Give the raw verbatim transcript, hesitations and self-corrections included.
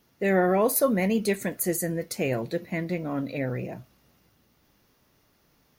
There are also many differences in the tail depending on area.